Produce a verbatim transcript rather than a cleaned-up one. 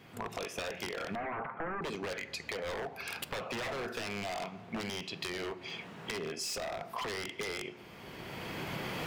replace that here. And our code is ready to go, but the other thing um, we need to do is uh, create a